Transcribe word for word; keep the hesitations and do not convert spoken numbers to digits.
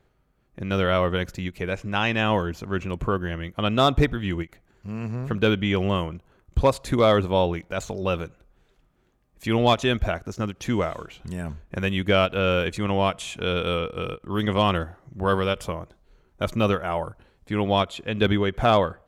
Another hour of N X T U K. That's nine hours of original programming on a non-pay-per-view week mm-hmm. from W W E alone, plus two hours of All Elite. That's eleven. If you want to watch Impact, that's another two hours. Yeah. And then you got, uh, if you want to watch uh, uh, Ring of Honor, wherever that's on, that's another hour. If you want to watch N W A Power,